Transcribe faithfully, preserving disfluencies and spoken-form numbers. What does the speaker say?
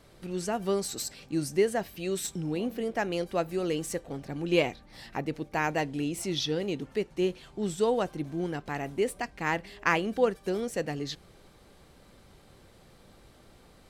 os avanços e os desafios no enfrentamento à violência contra a mulher. A deputada Gleice Jane, do P T, usou a tribuna para destacar a importância da legislação